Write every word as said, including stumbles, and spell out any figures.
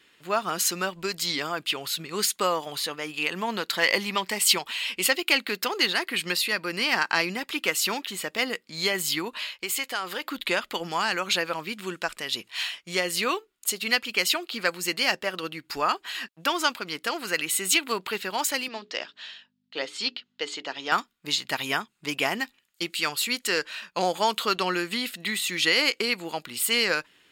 Voir un summer body, hein, et puis on se met au sport, on surveille également notre alimentation. Et ça fait quelque temps déjà que je me suis abonnée à, à une application qui s'appelle Yazio, et c'est un vrai coup de cœur pour moi, alors j'avais envie de vous le partager. Yazio, c'est une application qui va vous aider à perdre du poids. Dans un premier temps, vous allez saisir vos préférences alimentaires. Classique, pescétarien, végétarien, vegan. Et puis ensuite, on rentre dans le vif du sujet et vous remplissez... Euh,